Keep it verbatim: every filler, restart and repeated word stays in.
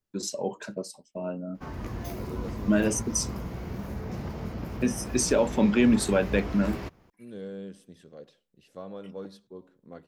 ist auch katastrophal. Ne? Ich meine, das ist, ist, ist ja auch von Bremen nicht so weit weg, ne? Nö, ist nicht so weit. Ich war mal in Wolfsburg, mag